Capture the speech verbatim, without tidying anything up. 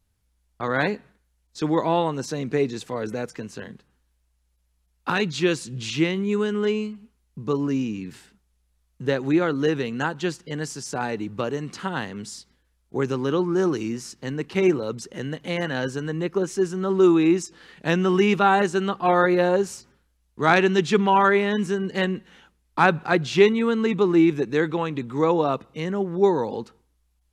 All right? So we're all on the same page as far as that's concerned. I just genuinely believe that we are living not just in a society, but in times where the little Lilies and the Calebs and the Annas and the Nicholases and the Louis and the Levis and the Arias, right, and the Jamarians, and, and I, I genuinely believe that they're going to grow up in a world